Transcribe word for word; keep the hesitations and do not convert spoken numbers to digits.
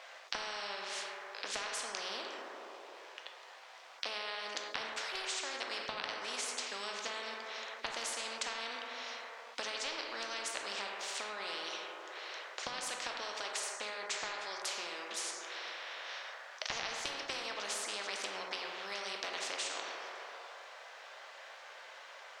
of Vaseline, and I'm pretty sure that we bought at least two of them at the same time, but I didn't realize that we had three, plus a couple of like spare travel tubes. I, I think being able to see everything will be really beneficial.